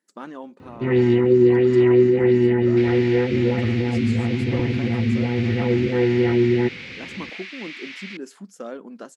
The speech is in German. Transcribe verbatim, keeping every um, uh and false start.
Es waren ja auch 'n paar Lass mal gucken und im Titel ist Futsal und das